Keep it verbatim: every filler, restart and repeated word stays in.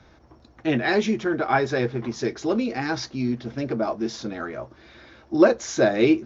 And as you turn to Isaiah fifty-six, let me ask you to think about this scenario. Let's say